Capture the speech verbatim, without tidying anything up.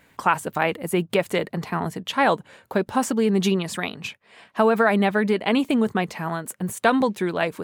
classified as a gifted and talented child, quite possibly in the genius range. However, I never did anything with my talents and stumbled through life